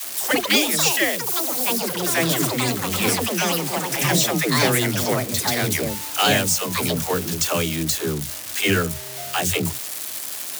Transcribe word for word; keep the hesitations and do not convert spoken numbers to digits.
Thank you. I have something very important to tell you. I have something important to tell you too. Peter, I think